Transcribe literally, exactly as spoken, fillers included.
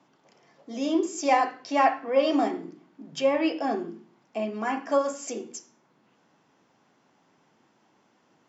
Lim Siang Keat Raymond, Jerry Ng and Michael Seet